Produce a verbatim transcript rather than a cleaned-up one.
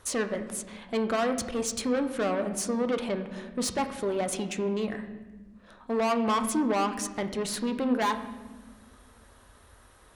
servants, and guards paced to and fro and saluted him respectfully as he drew near. Along mossy walks and through sweeping grass